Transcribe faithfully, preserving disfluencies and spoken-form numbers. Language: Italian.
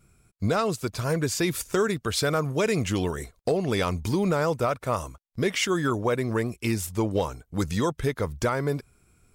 Now's the time to save thirty percent on wedding jewelry, only on Blue Nile dot com. Make sure your wedding ring is the one with your pick of diamond.